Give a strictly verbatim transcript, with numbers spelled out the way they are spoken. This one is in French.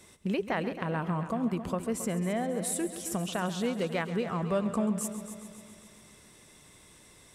Il est allé à la rencontre des professionnels, ceux qui sont chargés de garder en bonne condition